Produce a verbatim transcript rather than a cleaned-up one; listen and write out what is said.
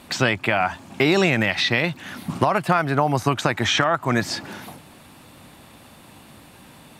Looks like uh, alien-ish, eh? A lot of times it almost looks like a shark when it's